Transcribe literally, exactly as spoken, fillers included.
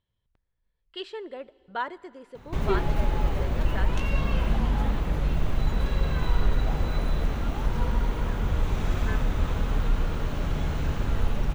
కిషన్గఢ్ భారతదేశపు